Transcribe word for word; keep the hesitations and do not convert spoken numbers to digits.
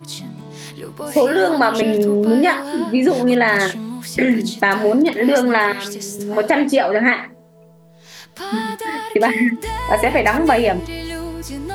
số lương mà mình muốn nhận. Ví dụ như là bà muốn nhận lương là một trăm triệu chẳng hạn, thì bà, bà sẽ phải đóng bảo hiểm